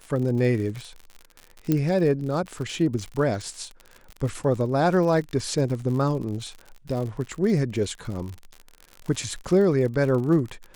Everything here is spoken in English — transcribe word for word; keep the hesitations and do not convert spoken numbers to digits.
from the natives, he headed not for Sheba's Breasts, but for the ladder-like descent of the mountains down which we had just come, which is clearly a better route